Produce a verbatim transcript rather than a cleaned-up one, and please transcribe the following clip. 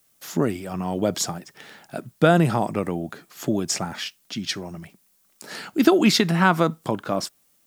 free on our website at burningheart.org forward slash Deuteronomy. We thought we should have a podcast